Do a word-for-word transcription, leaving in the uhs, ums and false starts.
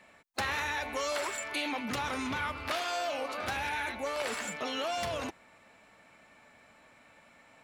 Bad roads in my blood and my bones. Bad roads alone.